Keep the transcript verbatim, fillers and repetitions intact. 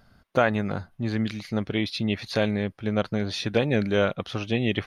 Танина незамедлительно провести неофициальное пленарное заседание для обсуждения реформы.